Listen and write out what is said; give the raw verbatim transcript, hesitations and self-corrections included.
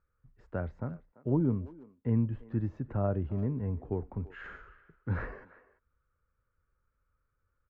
istersen. Oyun endüstrisi tarihinin en korkunç